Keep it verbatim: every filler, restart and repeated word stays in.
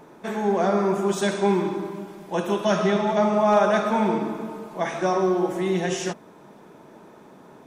وتزكوا أنفسكم وتطهروا أموالكم واحذروا فيها الشح